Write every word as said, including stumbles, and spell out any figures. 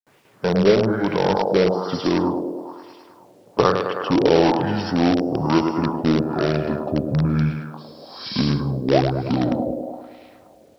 And then we would ask that to go back to our easel and replicate all the techniques in one go.